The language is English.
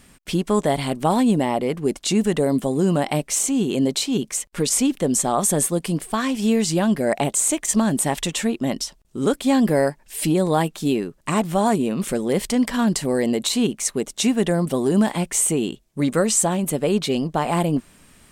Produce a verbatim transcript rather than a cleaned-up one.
People that had volume added with Juvederm Voluma X C in the cheeks perceived themselves as looking five years younger at six months after treatment. Look younger, feel like you. Add volume for lift and contour in the cheeks with Juvederm Voluma X C. Reverse signs of aging by adding